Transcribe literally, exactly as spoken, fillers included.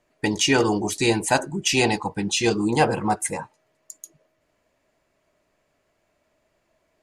Pentsiodun guztientzat gutxieneko pentsio duina bermatzea.